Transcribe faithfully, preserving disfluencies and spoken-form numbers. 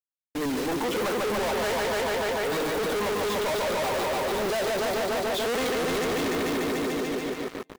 من كتر ما كنت من كتر ما كنت